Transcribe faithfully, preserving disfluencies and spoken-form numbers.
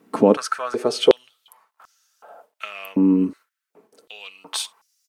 Quarters quasi fast schon. Ähm, und